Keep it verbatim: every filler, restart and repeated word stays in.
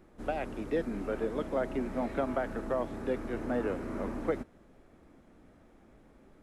Back, he didn't, but it looked like he was going to come back across the stick, just made a, a quick